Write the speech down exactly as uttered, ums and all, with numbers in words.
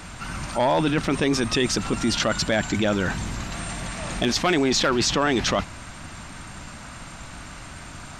all the different things it takes to put these trucks back together. And it's funny when you start restoring a truck,